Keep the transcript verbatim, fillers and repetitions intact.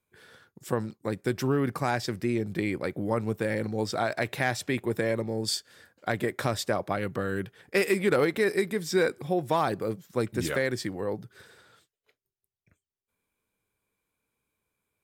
from like the druid class of D and D, like one with the animals. I, I cast speak with animals. I get cussed out by a bird. It, it, you know, it it gives that whole vibe of like this yeah. fantasy world.